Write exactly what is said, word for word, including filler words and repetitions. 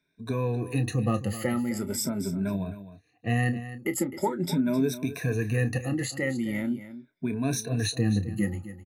go into about the families of the sons of Noah. And it's important to know this because, again, to understand the end, we must understand the beginning.